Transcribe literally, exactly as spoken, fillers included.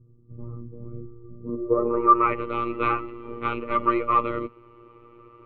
Firmly united on that and every other